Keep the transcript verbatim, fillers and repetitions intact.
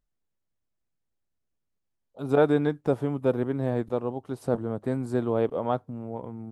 زائد ان انت في مدربين هي- هيدربوك لسه قبل ما تنزل، وهيبقى معاك م-